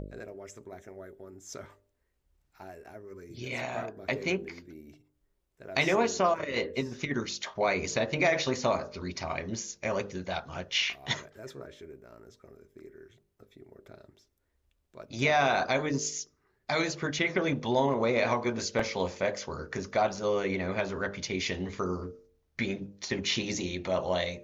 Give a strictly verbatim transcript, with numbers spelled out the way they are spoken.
and then I watched the black and white one. So I, I really yeah. I think movie that I've I know I saw it in the theaters twice. I think I actually saw it three times. I liked it that much. Oh, that's what I should have done, is gone to the theaters a few more times. But yeah, I was I was particularly blown away at how good the special effects were, because Godzilla, you know, has a reputation for being so cheesy, but like